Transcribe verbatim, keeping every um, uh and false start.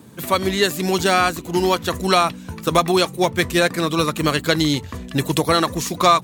Familia zimoja hazikununua chakula sababu ya kuwa peke yake na dola za Kimarekani. Ni kutokana na kushuka